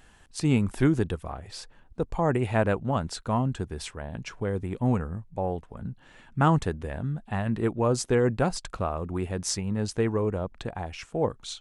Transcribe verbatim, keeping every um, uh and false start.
Seeing through the device, the party had at once gone to this ranch where the owner, Baldwin, mounted them, and it was their dust cloud we had seen as they rode up to Ash Forks.